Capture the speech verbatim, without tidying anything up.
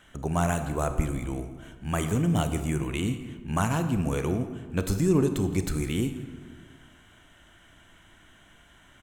Ngumarangi wa mbiruiru maitho nĩ magĩthiũrũrĩ marangi mwerũ na tũthiũrũrĩ tũngĩ twĩrĩ